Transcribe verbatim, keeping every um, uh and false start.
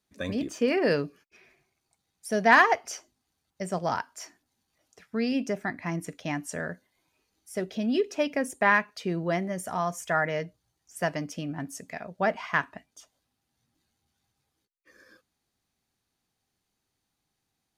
Thank Me you. Me too. So that is a lot. Three different kinds of cancer. So can you take us back to when this all started seventeen months ago? What happened?